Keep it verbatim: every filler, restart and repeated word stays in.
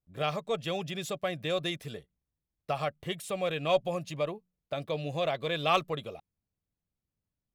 ଗ୍ରାହକ ଯେଉଁ ଜିନିଷ ପାଇଁ ଦେୟ ଦେଇଥିଲେ, ତାହା ଠିକ୍ ସମୟରେ ନ ପହଞ୍ଚିବାରୁ ତାଙ୍କ ମୁହଁ ରାଗରେ ଲାଲ ପଡ଼ିଗଲା।